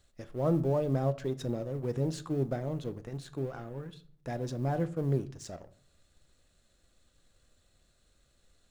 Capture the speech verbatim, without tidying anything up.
If one boy maltreats another within school bounds or within school hours, that is a matter for me to settle.